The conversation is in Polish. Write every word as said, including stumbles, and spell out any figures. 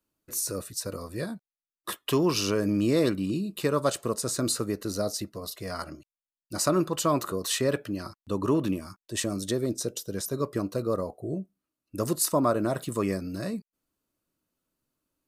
oficerowie, którzy mieli kierować procesem sowietyzacji polskiej armii. Na samym początku, od sierpnia do grudnia tysiąc dziewięćset czterdziestego piątego roku, dowództwo marynarki wojennej